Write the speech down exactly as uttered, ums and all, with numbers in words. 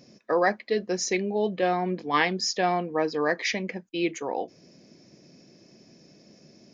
erected the single-domed limestone Resurrection Cathedral.